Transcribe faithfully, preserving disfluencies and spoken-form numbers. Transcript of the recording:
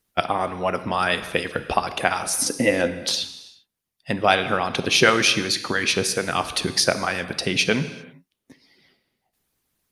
on one of my favorite podcasts and invited her onto the show. She was gracious enough to accept my invitation.